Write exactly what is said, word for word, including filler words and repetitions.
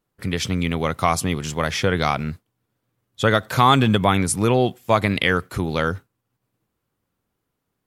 conditioning unit would have cost me, which is what I should have gotten. So I got conned into buying this little fucking air cooler.